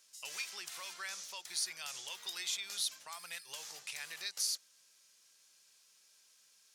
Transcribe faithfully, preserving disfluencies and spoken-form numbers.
a weekly program focusing on local issues, prominent local candidates,